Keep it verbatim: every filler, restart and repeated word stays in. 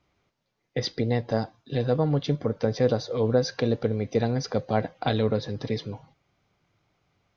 Spinetta le daba mucha importancia a las obras que le permitieran escapar al eurocentrismo.